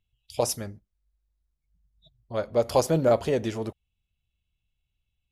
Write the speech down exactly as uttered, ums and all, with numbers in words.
Trois semaines. Ouais, bah trois semaines, mais après, il y a des jours de...